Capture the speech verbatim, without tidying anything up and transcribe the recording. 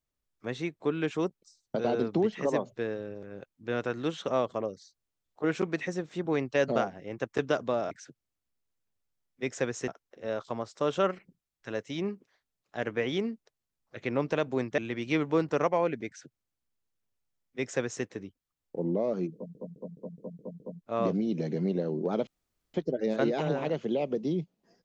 ماشي. كل شوط ما آه، تعادلتوش بيتحسب خلاص. آه، بما تعادلوش اه خلاص. كل شوط بيتحسب فيه بوينتات بقى، اه. يعني انت بتبدأ بقى يكسب بيكسب الست آه، خمستاشر، تلاتين، اربعين، لكنهم تلات بوينتات، اللي بيجيب البوينت الرابعة هو اللي بيكسب، بيكسب الست دي. والله اه. جميلة جميلة أوي. وعلى فكرة هي هي فانت أحلى حاجة في اللعبة دي.